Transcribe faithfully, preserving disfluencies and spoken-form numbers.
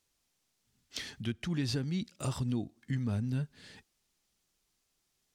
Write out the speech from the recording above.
De tous les amis, Arnaud Humann